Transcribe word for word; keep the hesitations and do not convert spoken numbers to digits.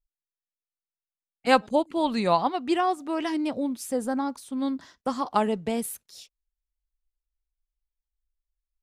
Ya pop oluyor ama biraz böyle hani o Sezen Aksu'nun daha arabesk